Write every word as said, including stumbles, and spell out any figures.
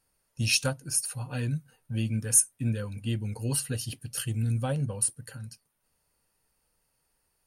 Die Stadt ist vor allem wegen des in der Umgebung großflächig betriebenen Weinbaus bekannt.